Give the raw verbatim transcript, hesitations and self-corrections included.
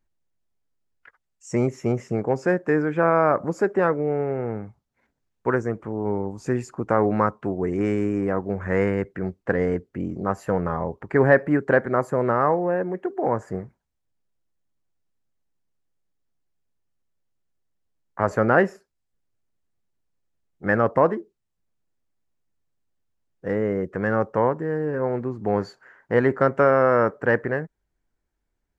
Sim, sim, sim, com certeza. Eu já. Você tem algum. Por exemplo, você escuta algum Matuê, algum rap, um trap nacional? Porque o rap e o trap nacional é muito bom, assim. Racionais? Menotode? Eita, Menotode é um dos bons. Ele canta trap, né?